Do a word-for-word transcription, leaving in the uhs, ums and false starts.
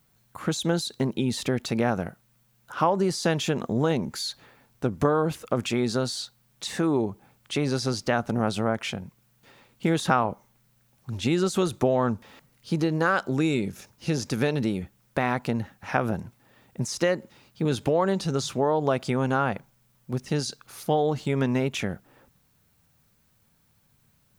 Christmas and Easter together, how the Ascension links the birth of Jesus to Jesus' death and resurrection. Here's how. When Jesus was born, he did not leave his divinity back in heaven. Instead, he was born into this world like you and I, with his full human nature.